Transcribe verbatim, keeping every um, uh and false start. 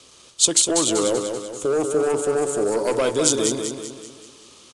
six four zero, four four four four or by visiting